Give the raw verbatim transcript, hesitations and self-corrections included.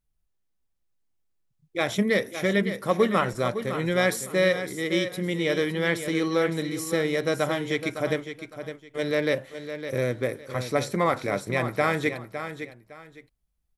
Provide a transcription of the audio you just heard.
Ya şimdi şöyle bir kabul var zaten. Üniversite eğitimini ya da üniversite yıllarını lise ya da daha önceki kademelerle e, be- karşılaştırmamak lazım. Yani daha önceki